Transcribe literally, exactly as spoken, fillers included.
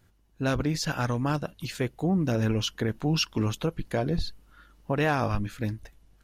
La brisa aromada y fecunda de los crepúsculos tropicales oreaba mi frente.